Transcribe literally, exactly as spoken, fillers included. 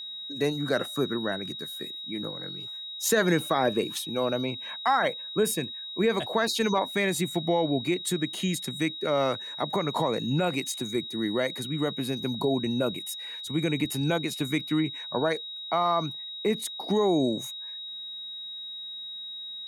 then you got to flip it around and get the fifty. You know what I mean? Seven and five eighths. You know what I mean? All right. Listen, we have a question about fantasy football. We'll get to the keys to victory. Uh, I'm going to call it nuggets to victory, right? Because we represent them golden nuggets. So we're going to get to nuggets to victory. All right. Um, it's Grove.